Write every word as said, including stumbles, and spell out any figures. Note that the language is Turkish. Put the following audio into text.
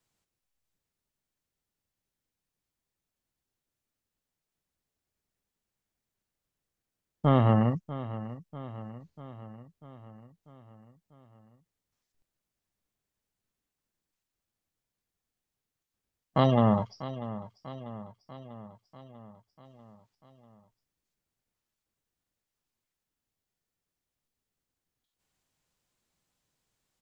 Hı hı. Hı hı. Hı hı. Hı hı. Hı hı. Hı hı. Hı hı. Aa, aa, aa, aa, aa, aa, aa.